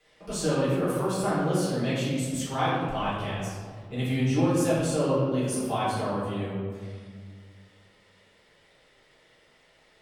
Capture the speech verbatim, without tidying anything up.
So if you're a first-time listener, make sure you subscribe to the podcast. And if you enjoyed this episode, leave us a five-star review.